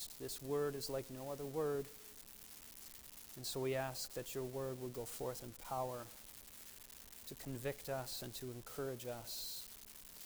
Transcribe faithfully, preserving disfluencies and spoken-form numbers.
This word is like no other word. And so we ask that your word would go forth in power to convict us and to encourage us